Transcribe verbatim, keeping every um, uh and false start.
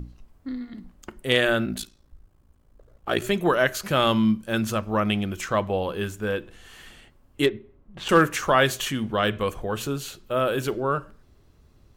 Mm. And I think where X COM ends up running into trouble is that it sort of tries to ride both horses, uh, as it were.